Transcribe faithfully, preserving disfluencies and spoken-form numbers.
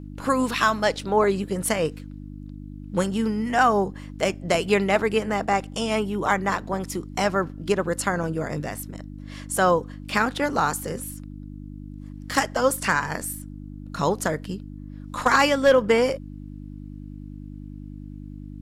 prove how much more you can take when you know that, that you're never getting that back and you are not going to ever get a return on your investment. So count your losses, cut those ties, cold turkey, cry a little bit,